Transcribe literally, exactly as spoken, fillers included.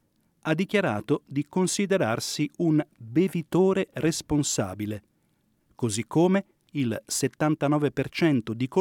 ha dichiarato di considerarsi un bevitore responsabile, così come il settantanove per cento di